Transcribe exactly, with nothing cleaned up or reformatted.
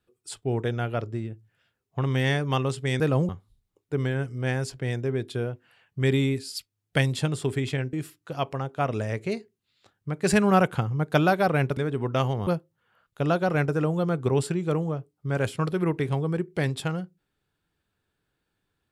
Support ਇੰਨਾ ਕਰਦੀ ਹੈ। ਹੁਣ ਮੈਂ ਮੰਨ ਲਓ ਸਪੇਨ 'ਤੇ ਲਾਊਂਗਾ ਅਤੇ ਮੈਂ ਮੈਂ ਸਪੇਨ ਦੇ ਵਿੱਚ ਮੇਰੀ ਪੈਨਸ਼ਨ ਸਫੀਸ਼ੀਐਂਟ ਵੀ ਆਪਣਾ ਘਰ ਲੈ ਕੇ ਮੈਂ ਕਿਸੇ ਨੂੰ ਨਾ ਰੱਖਾਂ, ਮੈਂ ਇਕੱਲਾ ਘਰ ਰੈਂਟ ਦੇ ਵਿੱਚ ਬੁੱਢਾ ਹੋਵਾਂਗਾ, ਇਕੱਲਾ ਘਰ ਰੈਂਟ 'ਤੇ ਲਊਂਗਾ, ਮੈਂ ਗਰੋਸਰੀ ਕਰੂੰਗਾ, ਮੈਂ ਰੈਸਟੋਰੈਂਟ 'ਤੇ ਵੀ ਰੋਟੀ ਖਾਊਂਗਾ, ਮੇਰੀ ਪੈਨਸ਼ਨ